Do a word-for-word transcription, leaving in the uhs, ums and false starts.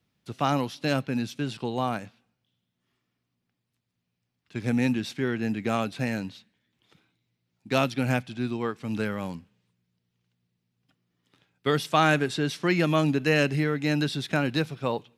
the final step in his physical life, to commend his spirit into God's hands. God's going to have to do the work from there on. Verse five, it says, free among the dead. Here again, this is kind of difficult.